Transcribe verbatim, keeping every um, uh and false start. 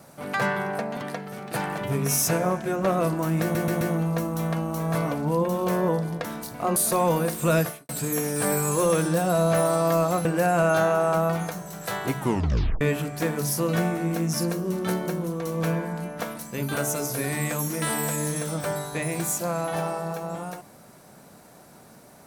Vem céu pela manhã, oh, o sol reflete o teu olhar, olhar. E quando vejo teu sorriso, lembranças vêm ao meu pensar.